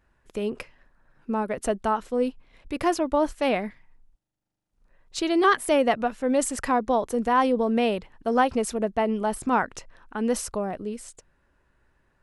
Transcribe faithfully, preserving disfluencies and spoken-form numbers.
think, Margaret said thoughtfully, because we're both fair. She did not say that but for Missus Carr-Bolt's invaluable maid, the likeness would have been less marked, on this score at least.